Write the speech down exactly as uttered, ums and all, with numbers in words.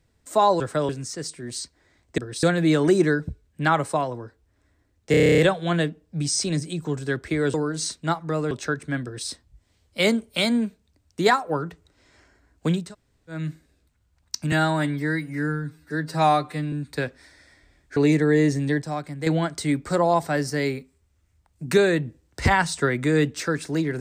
Followers, brothers and sisters. They're going to be a leader, not a follower. They don't want to be seen as equal to their peers, or not brother church members. In in the outward, when you talk to them, you know, and you're you're you're talking to your leader is, and they're talking, they want to put off as a good pastor, a good church leader.